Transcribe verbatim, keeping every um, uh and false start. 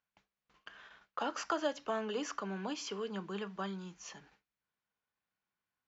как сказать по-английскому мы сегодня были в больнице